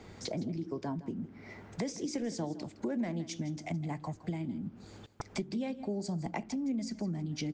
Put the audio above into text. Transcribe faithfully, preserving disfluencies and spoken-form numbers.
and illegal dumping. This is a result of poor management and lack of planning. The D A calls on the acting municipal manager